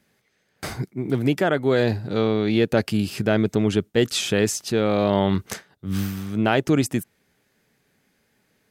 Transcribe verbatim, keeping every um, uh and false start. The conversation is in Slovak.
V Nikarague je takých, dajme tomu, že päť šesť najturistických